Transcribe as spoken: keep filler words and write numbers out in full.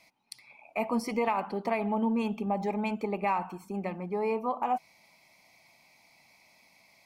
È considerato tra i monumenti maggiormente legati, sin dal Medioevo, alla